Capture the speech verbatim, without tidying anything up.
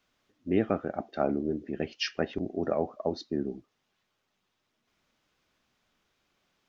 Mehrere Abteilungen wie Rechtsprechung oder auch Ausbildung.